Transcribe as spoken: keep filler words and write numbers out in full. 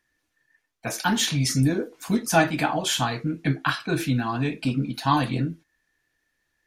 Das anschließende frühzeitige Ausscheiden im Achtelfinale gegen Italien